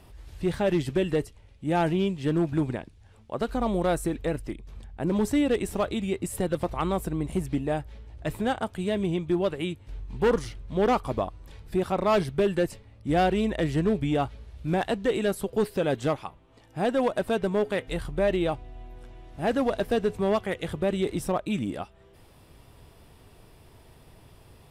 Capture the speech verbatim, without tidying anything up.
في خارج بلدة يارين جنوب لبنان. وذكر مراسل إرتي أن مسيرة إسرائيلية استهدفت عناصر من حزب الله أثناء قيامهم بوضع برج مراقبة في خراج بلدة يارين الجنوبية، ما أدى إلى سقوط ثلاث جرحى. هذا وأفاد موقع إخبارية هذا وأفادت مواقع إخبارية إسرائيلية